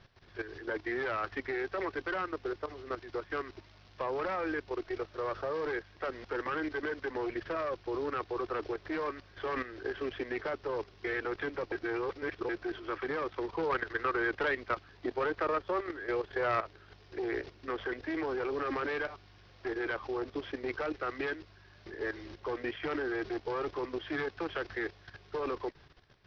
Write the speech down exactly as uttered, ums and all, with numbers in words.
la actividad. Así que estamos esperando, pero estamos en una situación favorable porque los trabajadores están permanentemente movilizados por una por otra cuestión. Son es un sindicato que el ochenta por ciento de, de sus afiliados son jóvenes menores de treinta, y por esta razón, eh, o sea, eh, nos sentimos de alguna manera desde la juventud sindical también en condiciones de, de poder conducir esto, ya que todos los